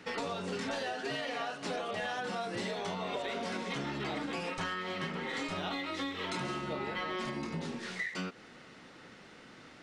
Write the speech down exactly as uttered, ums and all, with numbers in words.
Cosas medias negras, pero mi alma se llevó.